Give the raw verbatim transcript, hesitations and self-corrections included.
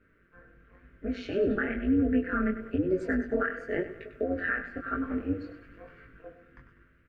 Machine learning will become an indispensable asset to all types of companies.